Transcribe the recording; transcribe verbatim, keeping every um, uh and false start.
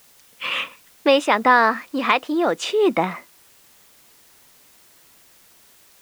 没想到你还挺有趣的。